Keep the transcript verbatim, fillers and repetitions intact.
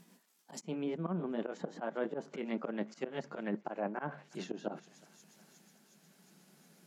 Asimismo, numerosos arroyos tienen conexiones con el Paraná y sus afluentes.